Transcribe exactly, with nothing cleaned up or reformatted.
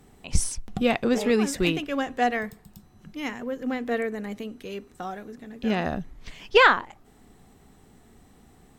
Nice. Yeah, it was really sweet. I think it went better. Yeah, it, was, it went better than I think Gabe thought it was going to go. Yeah. Yeah.